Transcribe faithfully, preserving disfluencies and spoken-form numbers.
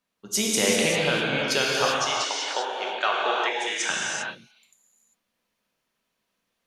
投資者傾向於將投資從風險較高的資產